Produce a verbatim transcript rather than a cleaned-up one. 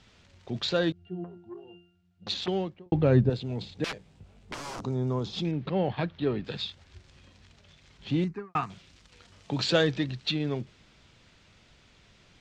国際教育を一層強化いたしまして、国の真価を発揮をいたし、ひいては国際的地位の